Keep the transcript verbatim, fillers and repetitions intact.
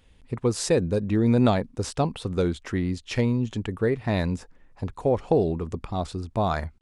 It was said that during the night the stumps of those trees changed into great hands and caught hold of the passers-by.